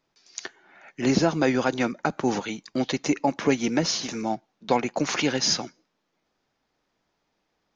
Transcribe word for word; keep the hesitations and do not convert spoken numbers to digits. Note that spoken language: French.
Les armes à uranium appauvri ont été employées massivement dans les conflits récents.